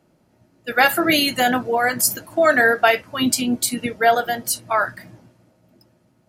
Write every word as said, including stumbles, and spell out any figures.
The referee then awards the corner by pointing to the relevant arc.